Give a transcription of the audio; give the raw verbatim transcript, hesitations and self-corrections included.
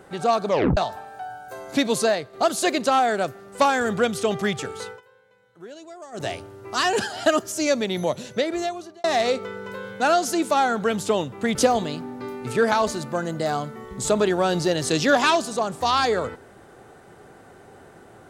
to talk about hell. People say, I'm sick and tired of fire and brimstone preachers. Really, where are they? I don't, I don't see them anymore. Maybe there was a day. I don't see fire and brimstone. Pre-tell me, if your house is burning down and somebody runs in and says, your house is on fire.